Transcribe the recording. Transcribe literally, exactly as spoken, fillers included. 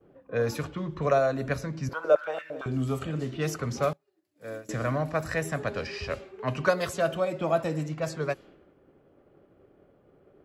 Euh, surtout pour la, les personnes qui se donnent la peine de nous offrir des pièces comme ça. Euh, c'est vraiment pas très sympatoche. En tout cas, merci à toi et tu auras ta dédicace le vingt.